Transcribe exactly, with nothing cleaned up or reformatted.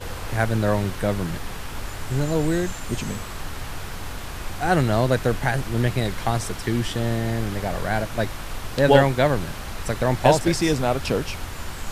having their own government. Isn't that a little weird? What you mean? I don't know. Like they're pass they're making a constitution and they got a ratify. Like they have well, their own government. It's like their own politics. S B C is not a church.